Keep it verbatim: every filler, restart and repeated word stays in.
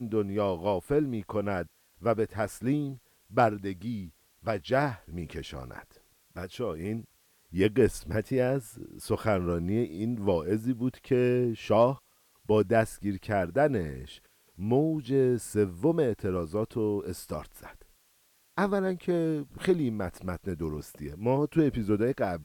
دنیا غافل می کند و به تسلیم، بردگی و جهل می کشاند. بچه ها این یه قسمتی از سخنرانی این واعظی بود که شاه با دستگیر کردنش موج سوم اعتراضات رو استارت زد. اولا که خیلی متن متن درستیه. ما تو اپیزودهای قبلی